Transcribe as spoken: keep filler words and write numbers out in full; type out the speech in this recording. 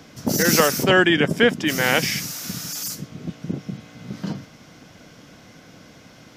Here's our thirty to fifty mesh.